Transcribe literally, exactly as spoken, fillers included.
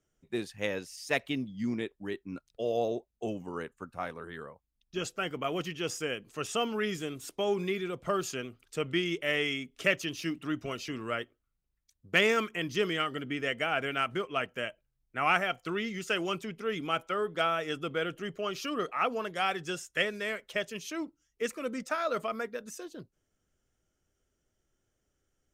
this has second unit written all over it for Tyler Herro. Just think about what you just said. For some reason, Spo needed a person to be a catch and shoot three-point shooter, right? Bam and Jimmy aren't going to be that guy. They're not built like that. Now, I have three. You say one, two, three. My third guy is the better three-point shooter. I want a guy to just stand there, catch and shoot. It's going to be Tyler if I make that decision.